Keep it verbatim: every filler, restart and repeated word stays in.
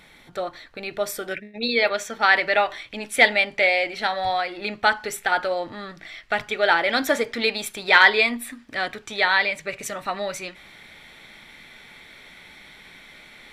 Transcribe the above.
quindi posso dormire, posso fare, però inizialmente diciamo l'impatto è stato mm, particolare. Non so se tu li hai visti gli Aliens, eh, tutti gli Aliens perché sono famosi.